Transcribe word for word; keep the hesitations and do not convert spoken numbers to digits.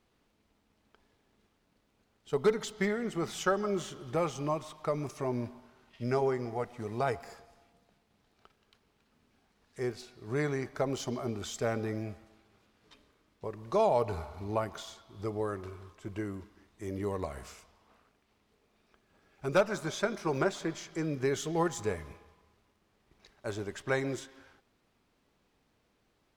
So good experience with sermons does not come from knowing what you like. It really comes from understanding what God likes the Word to do in your life. And that is the central message in this Lord's Day, as it explains